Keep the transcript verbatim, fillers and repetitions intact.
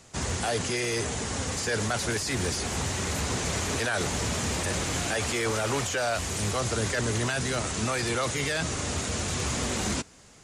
Hay que ser más flexibles en algo. Hay que una lucha en contra del cambio climático no ideológica,